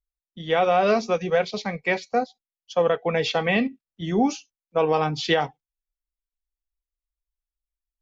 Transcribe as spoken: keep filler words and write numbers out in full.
Hi ha dades de diverses enquestes sobre coneixement i ús del valencià.